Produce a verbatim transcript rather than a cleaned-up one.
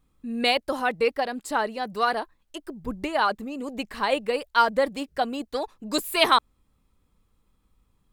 ਮੈਂ ਤੁਹਾਡੇ ਕਰਮਚਾਰੀਆਂ ਦੁਆਰਾ ਇੱਕ ਬੁੱਢੇ ਆਦਮੀ ਨੂੰ ਦਿਖਾਏ ਗਏ ਆਦਰ ਦੀ ਕਮੀ ਤੋਂ ਗੁੱਸੇ ਹਾਂ।